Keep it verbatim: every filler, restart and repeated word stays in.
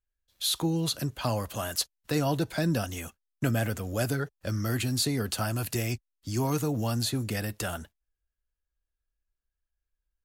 Schools and power plants, they all depend on you. No matter the weather, emergency, or time of day, you're the ones who get it done.